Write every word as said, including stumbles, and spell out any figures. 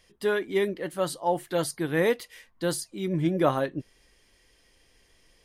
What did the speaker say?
irgendetwas auf das Gerät, das ihm hingehalten.